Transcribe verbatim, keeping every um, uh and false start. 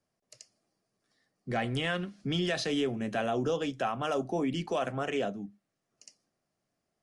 Gainean mila seiehun eta laurogeita hamalauko hiriko armarria du.